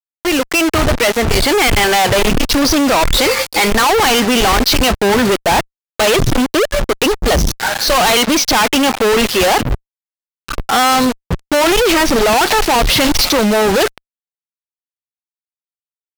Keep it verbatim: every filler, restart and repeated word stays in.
We look into the presentation and, and uh, I will be choosing the option, and now I will be launching a poll with that by simply putting plus. So I will be starting a poll here. Um, polling has a lot of options to move with.